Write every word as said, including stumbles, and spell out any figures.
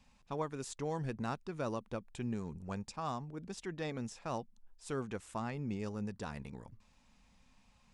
However, the storm had not developed up to noon when Tom, with Mister Damon's help, served a fine meal in the dining room.